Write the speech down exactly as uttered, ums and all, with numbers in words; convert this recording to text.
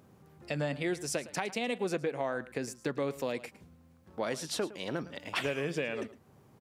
And then here's the second. Titanic was a bit hard because they're both like... Why is it so anime? That is anime.